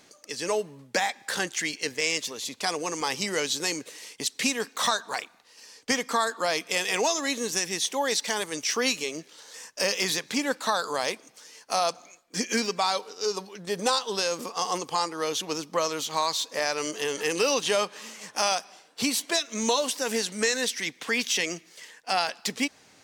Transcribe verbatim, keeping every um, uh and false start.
is an old backcountry evangelist. He's kind of one of my heroes. His name is Peter Cartwright. Peter Cartwright, and, and one of the reasons that his story is kind of intriguing uh, is that Peter Cartwright, uh, who the Bible, uh, did not live on the Ponderosa with his brothers, Hoss, Adam, and, and Little Joe, uh, he spent most of his ministry preaching uh, to people